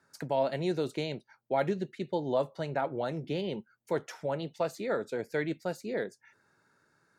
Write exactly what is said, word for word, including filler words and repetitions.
basketball, any of those games, why do the people love playing that one game for twenty plus years or thirty plus years?